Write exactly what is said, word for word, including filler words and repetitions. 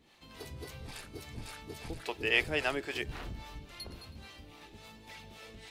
おっと、でかいナメクジ。